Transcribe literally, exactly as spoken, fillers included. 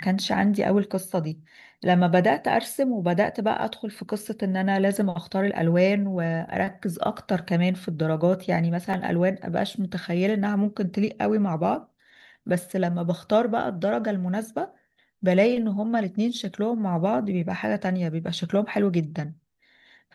كانش عندي أول القصة دي. لما بدأت أرسم وبدأت بقى أدخل في قصة إن أنا لازم أختار الألوان وأركز أكتر كمان في الدرجات، يعني مثلا ألوان أبقاش متخيلة إنها ممكن تليق قوي مع بعض، بس لما بختار بقى الدرجة المناسبة بلاقي إن هما الاتنين شكلهم مع بعض بيبقى حاجة تانية، بيبقى شكلهم حلو جدا.